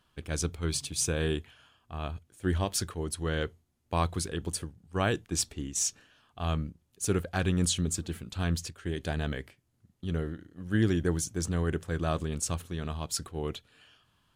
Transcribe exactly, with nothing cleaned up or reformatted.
like as opposed to, say, uh, Three Harpsichords, where Bach was able to write this piece, um, sort of adding instruments at different times to create dynamic. You know, really, there was there's no way to play loudly and softly on a harpsichord.